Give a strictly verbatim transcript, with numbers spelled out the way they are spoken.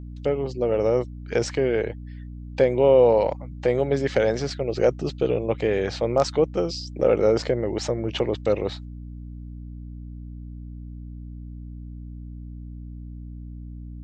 Perros, la verdad es que tengo, tengo mis diferencias con los gatos, pero en lo que son mascotas, la verdad es que me gustan mucho los perros.